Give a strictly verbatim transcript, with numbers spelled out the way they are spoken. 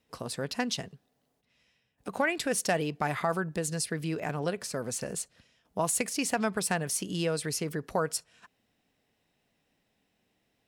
closer attention. According to a study by Harvard Business Review Analytics Services, while sixty-seven percent of C E Os receive reports